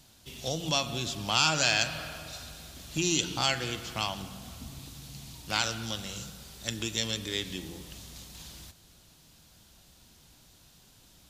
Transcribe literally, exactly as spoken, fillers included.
womb of his mother, he heard it from Narad Muni and became a great devotee.